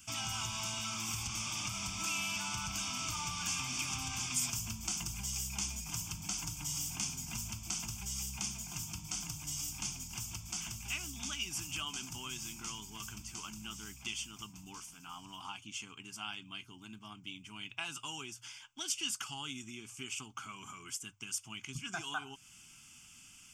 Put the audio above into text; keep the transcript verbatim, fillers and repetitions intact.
Gentlemen, boys and girls, welcome to another edition of the More Phenomenal Hockey Show. It is I, Michael Lindenbaum, being joined, as always, let's just call you the official co-host at this point, because you're the only one